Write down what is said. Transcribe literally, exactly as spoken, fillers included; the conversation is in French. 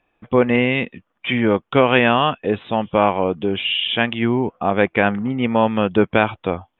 Japonais tuent Coréens et s'emparent de Chungju avec un minimum de pertes.